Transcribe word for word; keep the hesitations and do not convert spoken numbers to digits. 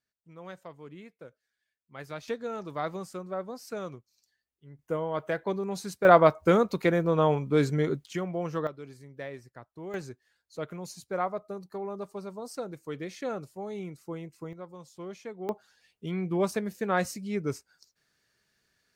não é favorita, mas vai chegando, vai avançando, vai avançando. Então, até quando não se esperava tanto, querendo ou não, dois mil, tinham bons jogadores em dez e quatorze, só que não se esperava tanto que a Holanda fosse avançando, e foi deixando, foi indo, foi indo, foi indo, avançou, chegou em duas semifinais seguidas.